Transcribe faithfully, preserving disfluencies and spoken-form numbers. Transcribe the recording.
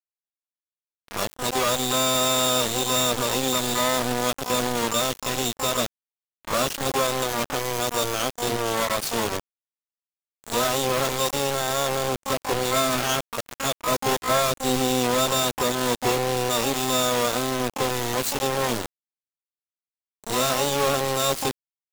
وأشهد أن لا إله إلا الله وحده لا شريك له وأشهد أن محمدا عبده ورسوله يا أيها الذين آمنوا اتقوا الله حق تقاته ولا تموتن إلا وأنتم مسلمون يا أيها الناس